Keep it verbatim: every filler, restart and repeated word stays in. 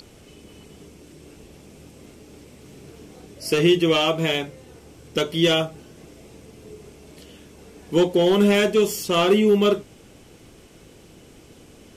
सही जवाब है तकिया। वो कौन है जो सारी उम्र